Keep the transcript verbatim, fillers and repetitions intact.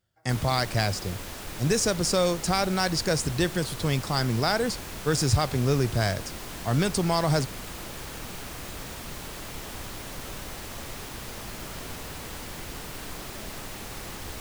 and podcasting. In this episode, Todd and I discuss the difference between climbing ladders versus hopping lily pads. Our mental model has